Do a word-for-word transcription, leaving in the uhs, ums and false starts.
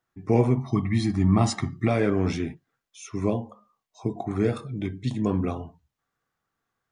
Les Pauves produisent des masques plats et allongés, souvent recouverts de pigments blancs.